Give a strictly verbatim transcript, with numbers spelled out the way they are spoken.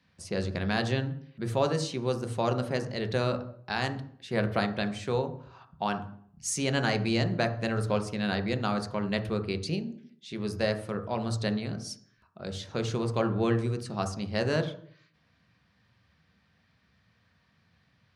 See, as you can imagine, before this, she was the foreign affairs editor and she had a primetime show on C N N I B N. Back then it was called C N N I B N. Now it's called Network eighteen. She was there for almost ten years. Uh, her show was called Worldview with Suhasini Haidar.